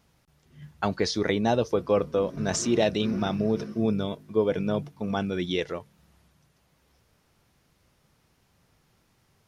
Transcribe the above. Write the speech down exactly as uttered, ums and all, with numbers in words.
Aunque su reinado fue corto, Nasir ad-Din Mahmud primero gobernó con mano de hierro.